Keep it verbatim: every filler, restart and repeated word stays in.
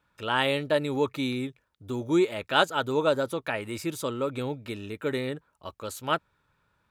client आनी वकील दोगूय एकाच आदवोगादाचो कायदेशीर सल्लो घेवंक गेल्लेकडेन अकस्मात